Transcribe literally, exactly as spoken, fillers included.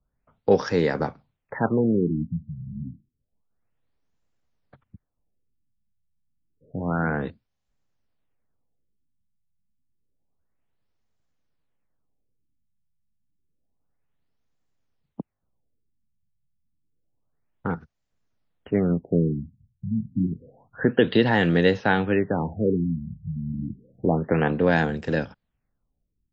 โอเคอะแบบแทบไม่มีใช่อ่ะจริงจริงคือตึกที่ไทยมันไม่ได้สร้างเพื่อที่จะให้ลองตรงนั้นด้วยมันก็เลย